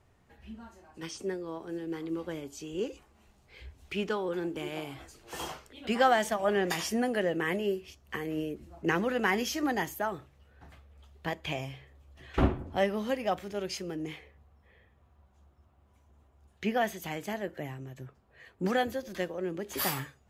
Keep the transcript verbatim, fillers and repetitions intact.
맛있는 거 오늘 많이 먹어야지. 비도 오는데 비가 와서 오늘 맛있는 거를 많이 아니 나무를 많이 심어놨어 밭에. 아이고 허리가 아프도록 심었네. 비가 와서 잘 자랄 거야 아마도. 물 안 줘도 되고 오늘 멋지다.